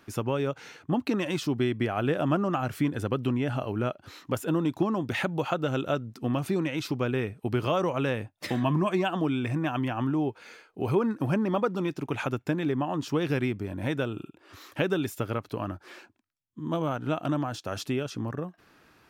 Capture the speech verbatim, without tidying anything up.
صبايا ممكن يعيشوا بعلاقة منهم عارفين إذا بدهم إياها أو لا، بس إنهم يكونوا بيحبوا حدا هالقد وما فيهم يعيشوا بلاه وبيغاروا عليه وممنوع يعملوا اللي هن عم يعملوه، وهن وهن ما بدهم يتركوا الحدا التاني اللي معهم شوي غريب. يعني هيدا ال... هيدا اللي استغربته أنا. ما بعرف، لا أنا ما عشت عشتيها شي مرة.